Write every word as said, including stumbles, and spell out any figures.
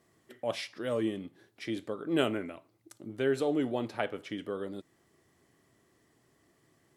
Australian cheeseburger. No, no, no. There's only one type of cheeseburger in this.